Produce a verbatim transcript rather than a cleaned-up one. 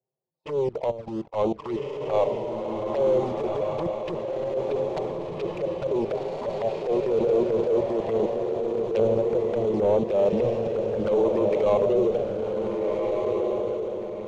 feed on concrete stuff. And over and over and over again, and I kept going on that, and I was moving off.